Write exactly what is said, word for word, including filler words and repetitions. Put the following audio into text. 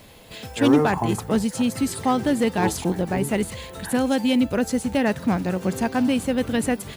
ჩვენი პარტიის პოზიციისთვის ხვალ და ზეგ არ სრულდება. ეს არის გრძელვადიანი პროცესი და რა თქმა უნდა, როგორც აქამდე, ისევე დღესაც